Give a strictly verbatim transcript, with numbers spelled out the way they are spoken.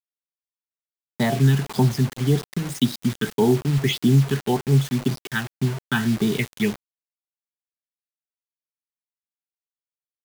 Ferner konzentrierte sich die Verfolgung bestimmter Ordnungswidrigkeiten beim B F J.